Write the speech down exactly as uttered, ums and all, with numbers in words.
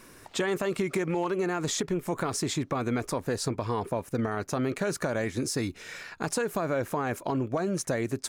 Jane, thank you. Good morning. And now the shipping forecast issued by the Met Office on behalf of the Maritime and Coast Guard Agency. At oh five oh five on Wednesday, the